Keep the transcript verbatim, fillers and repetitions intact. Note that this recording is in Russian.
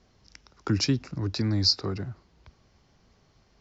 включить утиные истории